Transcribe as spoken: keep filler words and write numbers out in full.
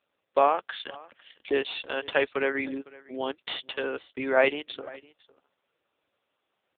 box. Just uh, type whatever you want to be writing. So.